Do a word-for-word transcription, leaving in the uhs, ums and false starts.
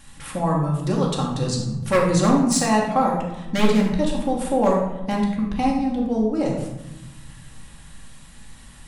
form of dilettantism, for his own sad heart made him pitiful for and companionable with